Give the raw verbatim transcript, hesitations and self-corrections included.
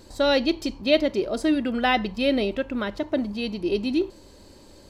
so jetti jeetati o sowi ɗum laabi jeenayi tottuma capanɗe jeeɗiɗi e ɗiɗi